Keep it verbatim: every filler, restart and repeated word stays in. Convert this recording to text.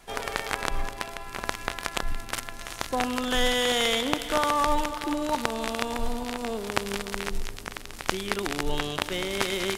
សំឡេងកងខ្មោះទីរួងពេក